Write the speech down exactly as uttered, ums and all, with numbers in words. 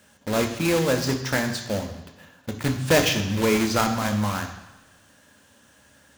while I feel as if transformed. A confession weighs on my mind.